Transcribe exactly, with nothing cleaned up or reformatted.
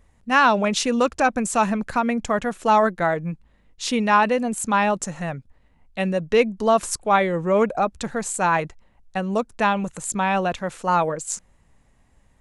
Now, when she looked up and saw him coming toward her flower garden, she nodded and smiled to him, and the big bluff squire rode up to her side and looked down with a smile at her flowers.